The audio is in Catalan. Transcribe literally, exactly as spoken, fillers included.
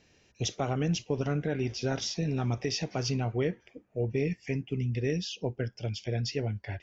Els pagaments podran realitzar-se en la mateixa pàgina web o bé fent un ingrés o per transferència bancària.